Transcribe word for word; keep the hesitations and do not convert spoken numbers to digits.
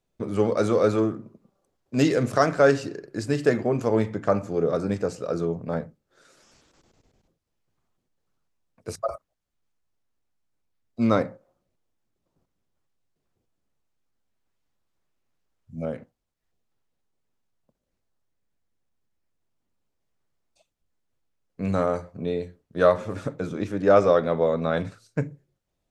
So, also, also, nee, in Frankreich ist nicht der Grund, warum ich bekannt wurde. Also nicht das, also nein. Das war, nein, nein. Na, nee. Ja, also ich würde ja sagen, aber nein.